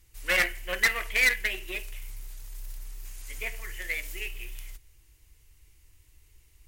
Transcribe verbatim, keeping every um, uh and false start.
Well, they never tell me yet the difference in them wages.